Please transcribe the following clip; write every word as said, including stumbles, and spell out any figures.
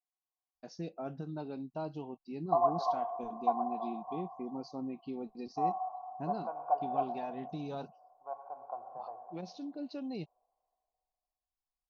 ऐसे अर्धनग्नता जो होती है ना समझ वो रहा स्टार्ट कर हूँ, दिया समझ मैंने रहा रील पे हूँ। फेमस होने की वजह से, है ना, वेस्टर्न कि कल्चर, वल्गैरिटी और वेस्टर्न कल्चर है। वेस्टर्न कल्चर नहीं,